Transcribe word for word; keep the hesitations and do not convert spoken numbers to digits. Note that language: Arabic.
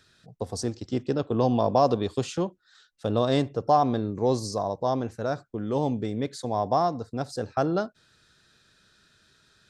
تفاصيل كتير كده، كلهم مع بعض بيخشوا. فاللي هو ايه، انت طعم الرز على طعم الفراخ كلهم بيميكسوا مع بعض في نفس الحله.